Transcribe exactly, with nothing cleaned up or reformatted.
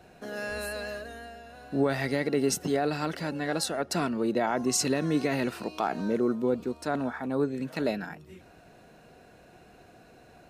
waa hagaag dhageystayaal halkaad nagala socotaan waa idaacadda Islaamiga ah ee Furqaan meel walba joogtaan waxaan wada idinka leenahay